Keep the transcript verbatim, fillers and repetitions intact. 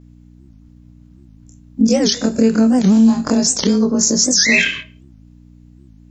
Дедушка приговорен к расстрелу в СССР.